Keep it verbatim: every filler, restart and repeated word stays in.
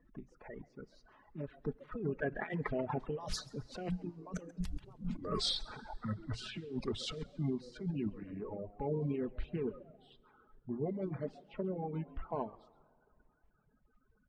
these cases. If the food and anchor have lost a certain moderate plumpness and assumed a certain sinewy or bony appearance, the woman has generally passed